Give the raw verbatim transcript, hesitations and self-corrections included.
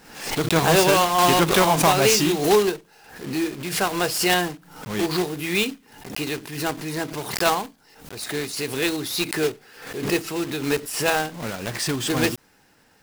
Docteur, Alors, en, qui est docteur en, en pharmacie. Du rôle du, du pharmacien oui. aujourd'hui, qui est de plus en plus important, parce que c'est vrai aussi que le défaut de médecins... Voilà, l'accès aux soins...